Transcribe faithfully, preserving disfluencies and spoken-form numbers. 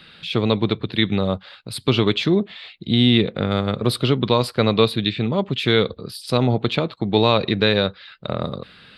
що вона буде потрібна споживачу. І е, розкажи, будь ласка, на досвіді Фінмапу, чи з самого початку була ідея е,